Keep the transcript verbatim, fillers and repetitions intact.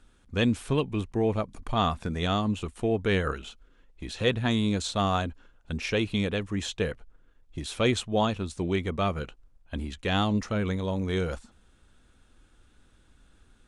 Then Philip was brought up the path in the arms of four bearers, his head hanging aside and shaking at every step, his face white as the wig above it, and his gown trailing along the earth.